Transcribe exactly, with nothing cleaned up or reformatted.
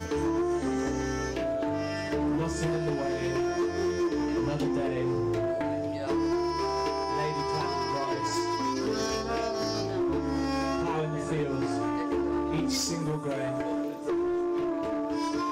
We'll send away another day. Yeah. Lady Clapping Rice. Plough in the fields, each single grain.